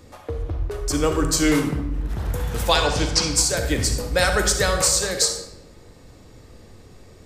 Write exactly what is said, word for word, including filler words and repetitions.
to number two. The final fifteen seconds. Mavericks down six.